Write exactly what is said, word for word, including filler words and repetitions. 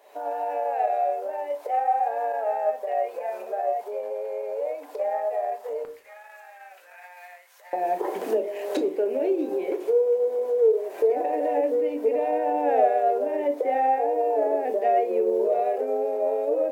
Тут оно и есть. Я разыгралась, даю ворот.